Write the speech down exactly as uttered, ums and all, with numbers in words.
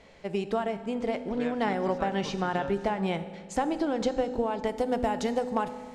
viitoare dintre Uniunea Europeană și Marea Britanie. Summitul începe cu alte teme pe agenda, cum ar